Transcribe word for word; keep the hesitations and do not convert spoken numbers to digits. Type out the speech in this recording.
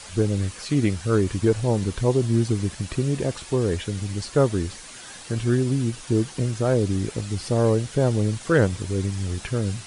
been in an exceeding hurry to get home to tell the news of the continued explorations and discoveries, and to relieve the anxiety of the sorrowing family and friends awaiting their return.